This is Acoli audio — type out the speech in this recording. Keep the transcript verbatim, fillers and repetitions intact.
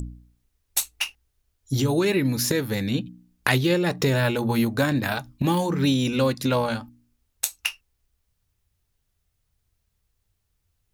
Yoweri Museveni aye latelo lobo Uganda ma ori loch loyo.